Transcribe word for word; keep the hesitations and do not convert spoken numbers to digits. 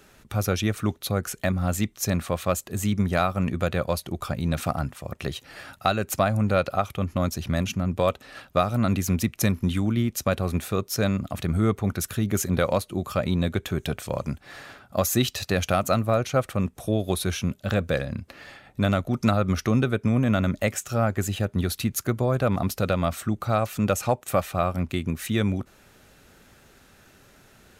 Passagierflugzeugs M H siebzehn vor fast sieben Jahren über der Ostukraine verantwortlich. Alle zweihundertachtundneunzig Menschen an Bord waren an diesem siebzehnten Juli zweitausendvierzehn auf dem Höhepunkt des Krieges in der Ostukraine getötet worden. Aus Sicht der Staatsanwaltschaft von prorussischen Rebellen. In einer guten halben Stunde wird nun in einem extra gesicherten Justizgebäude am Amsterdamer Flughafen das Hauptverfahren gegen vier Mut